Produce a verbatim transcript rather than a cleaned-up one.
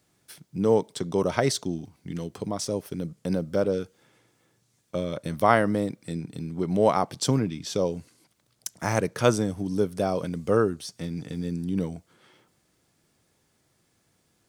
Newark to go to high school, you know, put myself in a in a better uh, environment and, and with more opportunity. So I had a cousin who lived out in the burbs, and and then, you know,